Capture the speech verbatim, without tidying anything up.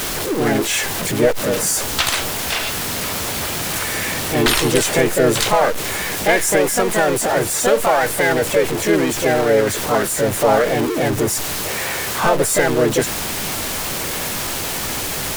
wrench to get this. And you can just take those apart. Next thing, sometimes, I've, so far I've found I've taken two of these generators apart so far, and, and this hub assembly just